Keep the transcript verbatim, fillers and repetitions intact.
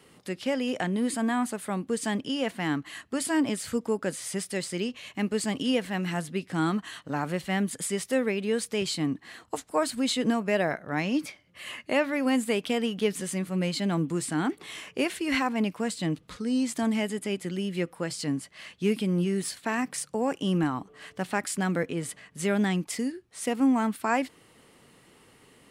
To Kelly, a news announcer from Busan E F M. Busan is Fukuoka's sister city, and Busan E F M has become Love F M's sister radio station. Of course, we should know better, right? Every Wednesday, Kelly gives us information on Busan. If you have any questions, please don't hesitate to leave your questions. You can use fax or email. The fax number is zero nine two, seven one five